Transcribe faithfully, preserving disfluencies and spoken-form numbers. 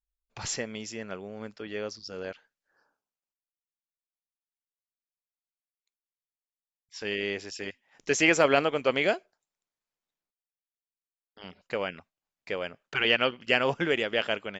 pase a mí si en algún momento llega a suceder. Sí, sí, sí. ¿Te sigues hablando con tu amiga? Mm, qué bueno, qué bueno. Pero ya no, ya no volvería a viajar con